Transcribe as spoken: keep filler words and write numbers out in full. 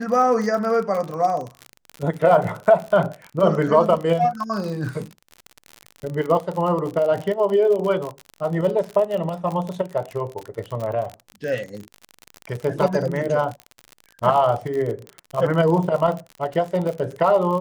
Bilbao y ya me voy para otro lado. Claro. No, en Bilbao también. En Bilbao se come brutal. Aquí en Oviedo, bueno, a nivel de España lo más famoso es el cachopo, que te sonará. Sí. Que es esta ternera. Ah, sí. A mí me gusta. Además, aquí hacen de pescado,